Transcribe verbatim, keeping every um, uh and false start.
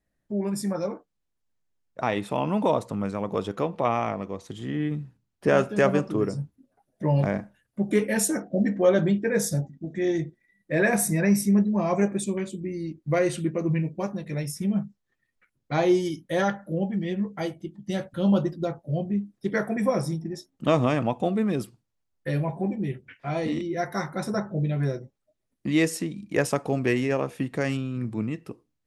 pulando em cima dela. Ah, isso ela não gosta, mas ela gosta de acampar, ela gosta de ter, a- ter Contato com a aventura. natureza. Pronto. É. Porque essa Kombi, pô, ela é bem interessante, porque ela é assim, ela é em cima de uma árvore, a pessoa vai subir, vai subir para dormir no quarto, né, que é lá em cima. Aí é a Kombi mesmo, aí tipo tem a cama dentro da Kombi, tipo é a Kombi vazia, entendeu? Aham, é uma Kombi mesmo. É uma Kombi mesmo. E, Aí é a carcaça da Kombi, na verdade. e, esse, e essa Kombi aí, ela fica em Bonito?